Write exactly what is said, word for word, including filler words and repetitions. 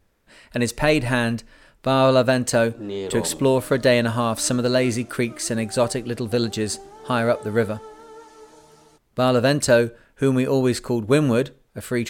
and his paid hand, Barlavento, to explore for a day and a half some of the lazy creeks and exotic little villages higher up the river. Barlavento, whom we always called Winwood, a free